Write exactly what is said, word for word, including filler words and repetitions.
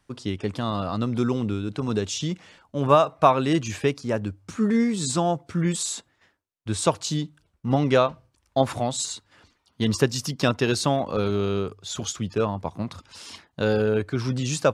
qui est quelqu'un, un homme de long de, de Tomodachi, on va parler du fait qu'il y a de plus en plus de sorties manga en France. Il y a une statistique qui est intéressante, euh, source Twitter hein, par contre, euh, que je vous dis juste après.